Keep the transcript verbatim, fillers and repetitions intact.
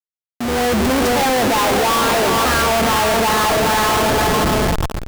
more detail about why and how and all of that.